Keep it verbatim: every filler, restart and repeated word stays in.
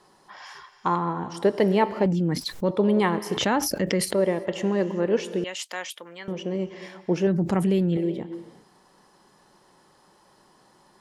а, что это необходимость. Вот у меня сейчас эта история, почему я говорю, что я считаю, что мне нужны уже в управлении люди.